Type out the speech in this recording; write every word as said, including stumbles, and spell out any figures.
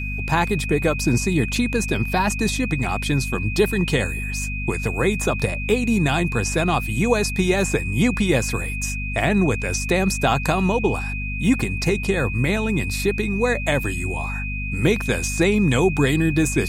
Package pickups and see your cheapest and fastest shipping options from different carriers, with rates up to eighty-nine percent off U S P S and U P S rates. And with the Stamps dot com mobile app, you can take care of mailing and shipping wherever you are. Make the same no-brainer decision